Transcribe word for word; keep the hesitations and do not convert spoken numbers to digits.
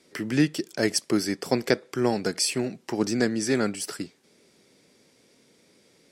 Public a exposé trente-quatre plans d'action pour dynamiser l'industrie.